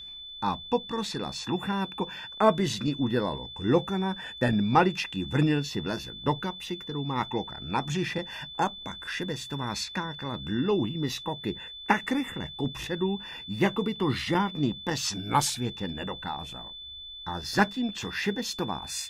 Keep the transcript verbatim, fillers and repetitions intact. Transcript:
a poprosila sluchátko, aby z ní udělalo klokana. Ten maličký vrnil si vlezl do kapsy, kterou má klokan na břiše, a pak Šebestová skákala dlouhými skoky tak rychle kupředu, jako by to žádný pes na světě nedokázal. A zatímco Šebestová s